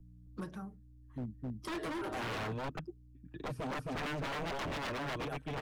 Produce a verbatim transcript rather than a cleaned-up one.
बताओ। चल तुम्हें बताओ